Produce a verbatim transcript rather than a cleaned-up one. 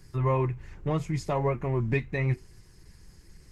the road once we start working with big things.